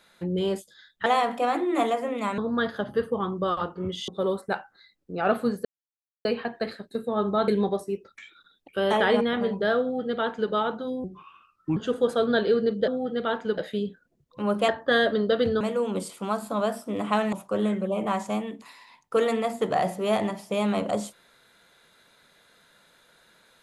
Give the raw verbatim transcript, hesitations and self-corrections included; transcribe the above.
الناس، لا كمان لازم نعمل. هم يخففوا عن بعض مش خلاص، لا، يعرفوا ازاي حتى يخففوا عن بعض كلمة بسيطة. فتعالي ايوه نعمل ده ونبعت لبعض ونشوف وصلنا لإيه ونبدأ ونبعت لبقى فيه، وكان حتى من باب انه نعمله مش في مصر بس، نحاول في كل البلاد عشان كل الناس تبقى أسوياء نفسيا، ما يبقاش